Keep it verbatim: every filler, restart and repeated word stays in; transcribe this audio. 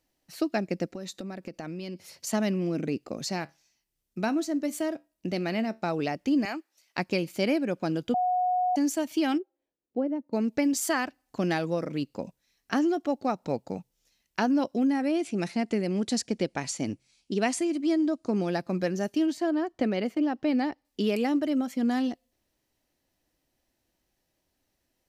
azúcar que te puedes tomar que también saben muy rico. O sea, vamos a empezar de manera paulatina a que el cerebro, cuando tú sensación, pueda compensar con algo rico. Hazlo poco a poco. Hazlo una vez, imagínate de muchas que te pasen. Y vas a ir viendo cómo la compensación sana te merece la pena y el hambre emocional